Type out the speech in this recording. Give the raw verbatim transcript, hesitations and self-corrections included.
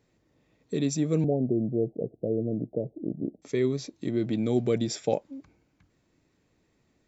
It is even more dangerous experiment because if it fails it will be nobody's fault